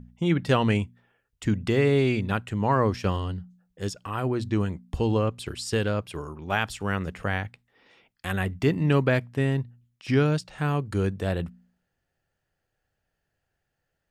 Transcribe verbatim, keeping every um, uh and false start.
He would tell me, today, not tomorrow, Sean, as I was doing pull-ups or sit-ups or laps around the track. And I didn't know back then just how good that had